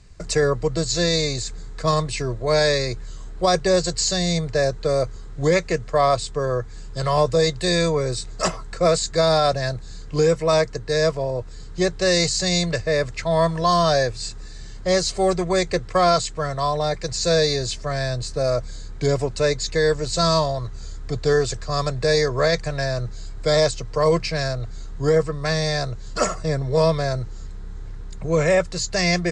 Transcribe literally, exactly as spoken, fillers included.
A terrible disease comes your way. Why does it seem that the wicked prosper and all they do is cuss God and live like the devil, yet they seem to have charmed lives? As for the wicked prospering, all I can say is, friends, the devil takes care of his own, but there's a common day of reckoning fast approaching, where every man and woman will have to stand before